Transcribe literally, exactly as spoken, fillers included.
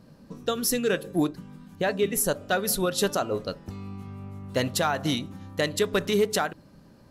उत्तम सिंग राजपूत ह्या गेली सत्तावीस वर्ष चालवतात. त्यांच्या आधी त्यांचे पती हे चार